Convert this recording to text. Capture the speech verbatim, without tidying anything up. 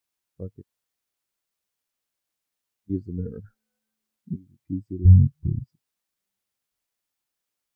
Fuck it. Use the mirror. Easy peasy lemon squeezy.